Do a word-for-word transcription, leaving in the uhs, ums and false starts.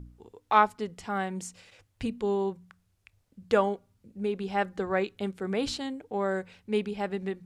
oftentimes people don't maybe have the right information or maybe haven't been